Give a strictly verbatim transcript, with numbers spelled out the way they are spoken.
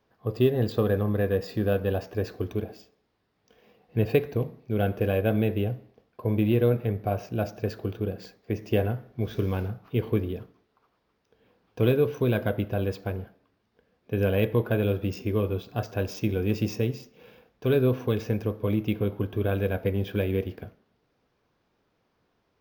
o tiene el sobrenombre de Ciudad de las Tres Culturas. En efecto, durante la Edad Media convivieron en paz las tres culturas, cristiana, musulmana y judía. Toledo fue la capital de España. Desde la época de los visigodos hasta el siglo dieciséis, Toledo fue el centro político y cultural de la península ibérica.